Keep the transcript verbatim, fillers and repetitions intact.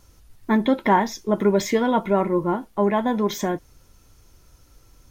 En tot cas, l'aprovació de la pròrroga haurà de dur-se a terme